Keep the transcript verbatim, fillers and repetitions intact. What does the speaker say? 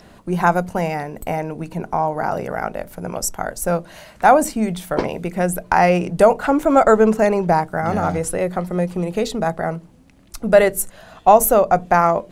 we have a plan and we can all rally around it for the most part. So that was huge for me because I don't come from an urban planning background, yeah. obviously. I come from a communication background. But it's also about